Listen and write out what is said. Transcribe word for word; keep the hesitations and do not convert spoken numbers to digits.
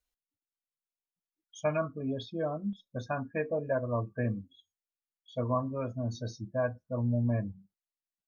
Són ampliacions que s'han fet al llarg del temps, segons les necessitats del moment.